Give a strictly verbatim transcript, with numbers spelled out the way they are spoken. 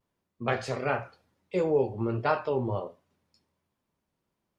Vaig errat: heu augmentat el mal.